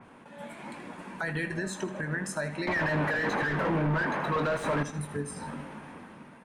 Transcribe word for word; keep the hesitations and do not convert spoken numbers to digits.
I did this to prevent cycling and encourage greater movement through the solution space.